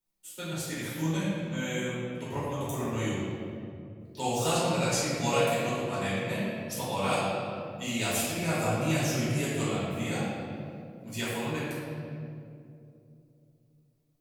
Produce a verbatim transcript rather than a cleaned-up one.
ώστε να στηριχτούν ε, το πρόβλημα του κορονοϊού. Το χάσμα μεταξύ Βορρά και Νότου πανέμεινε στο Βορρά. Η Αυστρία, Δανία, Σουηδία και Ολλανδία διαφωνούν